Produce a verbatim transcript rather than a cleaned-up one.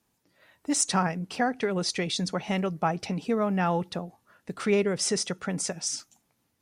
This time, character illustrations were handled by Tenhiro Naoto, the creator of Sister Princess.